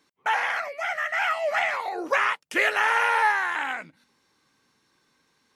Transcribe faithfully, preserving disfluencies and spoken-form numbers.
Rat killing!